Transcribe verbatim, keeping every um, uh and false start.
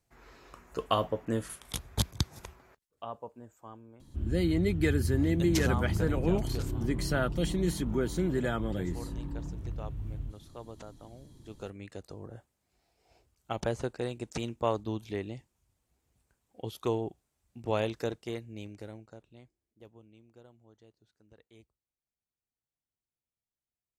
तो आप अपने आप अपने فام में ذا نقدر زنيمي يربح سنة ونص ذيك ساعتاش نسقوسن ذي العام رئيس नहीं कर सकते तो आपको मैं एक नुस्खा बताता हूँ जो गर्मी का तोड़ है। आप ऐसा करें कि तीन पाव दूध ले लें, उसको बॉयल करके नीम गरम कर लें। जब वो नीम गरम हो जाए तो उसके अंदर एक